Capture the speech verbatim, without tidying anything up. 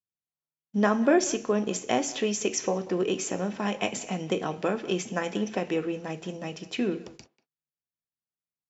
Number sequence is S three six four two eight seven five X and date of birth is nineteen February nineteen ninety-two.